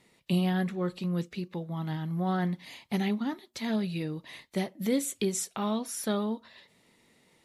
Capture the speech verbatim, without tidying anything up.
and working with people one-on-one. And I want to tell you that this is also